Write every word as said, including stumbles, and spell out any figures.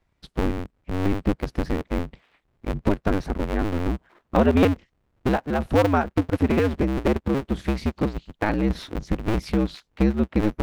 estoy en mente que estés en, en, en puerta desarrollando, ¿no? Ahora bien, la, la forma, ¿tú preferirías vender productos físicos, digitales, servicios? ¿Qué es lo que de